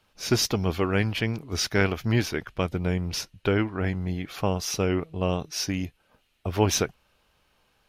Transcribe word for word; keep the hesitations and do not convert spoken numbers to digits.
System of arranging the scale of music by the names do, re, mi, fa, sol, la, si. A voice